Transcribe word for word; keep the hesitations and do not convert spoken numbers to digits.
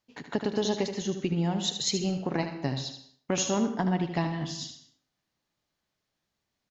que totes aquestes opinions siguin correctes, però són americanes.